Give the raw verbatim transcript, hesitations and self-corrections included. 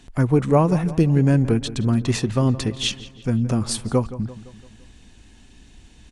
I would rather have been remembered to my disadvantage than thus forgotten.